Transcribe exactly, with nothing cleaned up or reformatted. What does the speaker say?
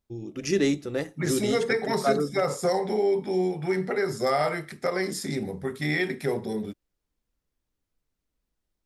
do, do direito, né? Precisa Jurídico ter aplicado. conscientização do, do, do empresário que está lá em cima, porque ele que é o dono do